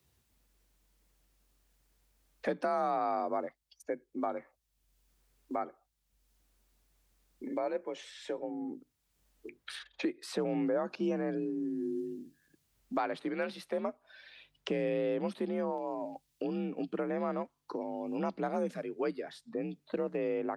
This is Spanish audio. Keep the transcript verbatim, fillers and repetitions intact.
Z, vale. Z, vale. Vale. Vale, pues según... Sí, según veo aquí en el... Vale, estoy viendo en el sistema que hemos tenido un, un problema, ¿no? Con una plaga de zarigüeyas dentro de la